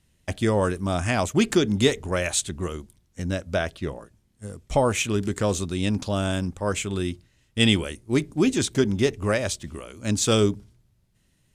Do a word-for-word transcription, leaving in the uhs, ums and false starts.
backyard at my house, we couldn't get grass to grow in that backyard, uh, partially because of the incline, partially anyway. We we just couldn't get grass to grow, and so